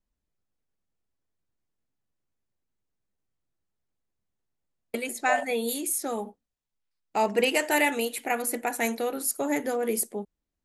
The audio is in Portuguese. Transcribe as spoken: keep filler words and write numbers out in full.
Eles fazem isso obrigatoriamente para você passar em todos os corredores, pô.